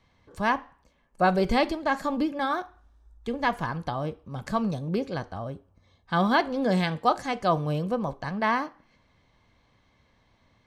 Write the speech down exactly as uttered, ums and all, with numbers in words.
pháp. Và vì thế chúng ta không biết nó, chúng ta phạm tội mà không nhận biết là tội. Hầu hết những người Hàn Quốc hay cầu nguyện với một tảng đá.